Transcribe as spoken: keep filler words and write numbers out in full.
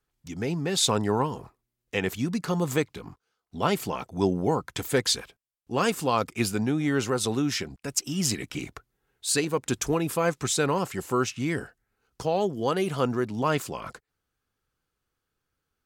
You may miss on your own. And if you become a victim, LifeLock will work to fix it. LifeLock is the New Year's resolution that's easy to keep. Save up to twenty-five percent off your first year. Call one eight hundred LifeLock.